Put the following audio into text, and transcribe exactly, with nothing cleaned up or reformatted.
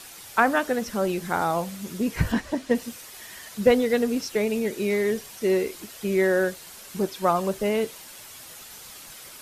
I'm not going to tell you how, because then you're going to be straining your ears to hear what's wrong with it.